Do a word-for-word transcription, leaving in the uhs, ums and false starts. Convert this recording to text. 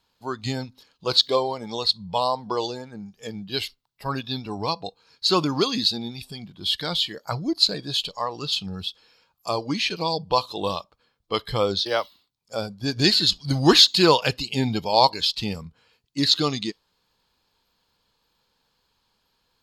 over again. Let's go in and let's bomb Berlin and, and just turn it into rubble. So there really isn't anything to discuss here. I would say this to our listeners. Uh, we should all buckle up because yep. uh, th- this is we're still at the end of August, Tim. It's going to get